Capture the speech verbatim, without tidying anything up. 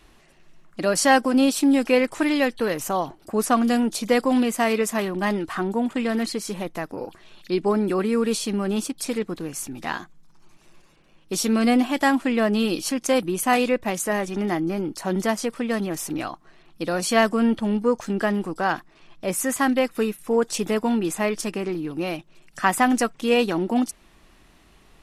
러시아군이 십육일 쿠릴 열도에서 고성능 지대공 미사일을 사용한 방공훈련을 실시했다고 일본 요리우리 신문이 십칠일 보도했습니다. 이 신문은 해당 훈련이 실제 미사일을 발사하지는 않는 전자식 훈련이었으며 러시아군 동부 군간구가 에스 삼백 브이 사 지대공 미사일 체계를 이용해 가상적기의 영공